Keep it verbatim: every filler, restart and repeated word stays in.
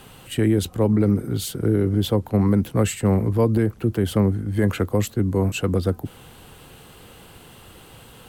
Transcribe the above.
Gdzie jest problem z wysoką mętnością wody, tutaj są większe koszty, bo trzeba zakupić